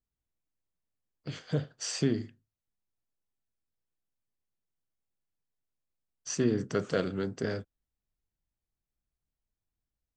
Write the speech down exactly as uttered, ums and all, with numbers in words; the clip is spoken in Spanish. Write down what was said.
Sí, sí, totalmente.